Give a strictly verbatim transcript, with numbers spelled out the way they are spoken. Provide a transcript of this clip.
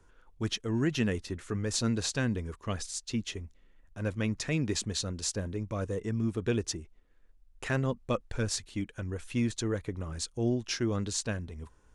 which originated from misunderstanding of Christ's teaching and have maintained this misunderstanding by their immovability, cannot but persecute and refuse to recognize all true understanding of